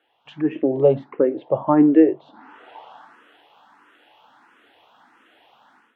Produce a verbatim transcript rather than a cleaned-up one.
traditional lace plates behind it.